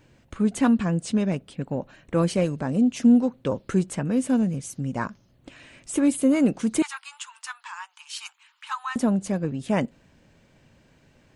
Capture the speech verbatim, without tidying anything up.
불참 방침을 밝히고 러시아의 우방인 중국도 불참을 선언했습니다. 스위스는 구체적인 종전 방안 대신 평화 정착을 위한